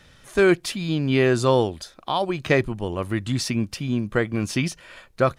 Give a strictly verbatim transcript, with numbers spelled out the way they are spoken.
thirteen years old. Are we capable of reducing teen pregnancies? Doctor